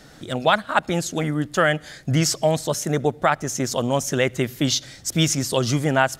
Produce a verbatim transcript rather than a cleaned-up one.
And what happens when you return these unsustainable practices or non-selective fish species or juvenile